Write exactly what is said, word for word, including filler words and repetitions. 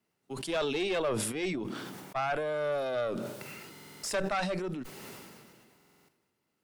Porque a lei ela veio para setar a regra do